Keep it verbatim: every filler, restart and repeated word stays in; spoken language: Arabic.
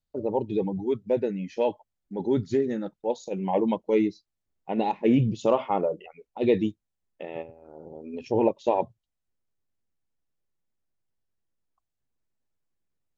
ده برضو ده مجهود بدني شاق، مجهود ذهني انك توصل المعلومه كويس. انا احييك بصراحه على يعني الحاجه دي، آه، ان شغلك صعب.